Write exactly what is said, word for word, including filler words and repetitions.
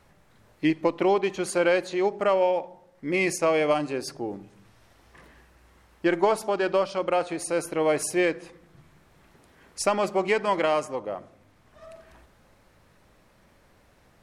I potrudit ću se reći upravo misao evanđelsku. Jer Gospod je došao, braćo i sestre, u ovaj svijet samo zbog jednog razloga.